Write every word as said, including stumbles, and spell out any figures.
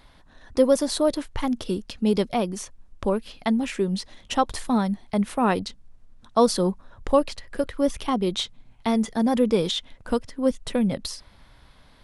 There was a sort of pancake made of eggs, pork, and mushrooms chopped fine and fried. Also, pork cooked with cabbage, and another dish cooked with turnips.